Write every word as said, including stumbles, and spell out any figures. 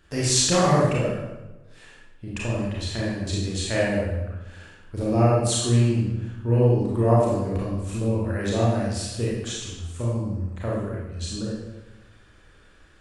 They starved her. He twined his hands in his hair. With a loud scream, rolled grovelling upon the floor, his eyes fixed with foam covering his lip.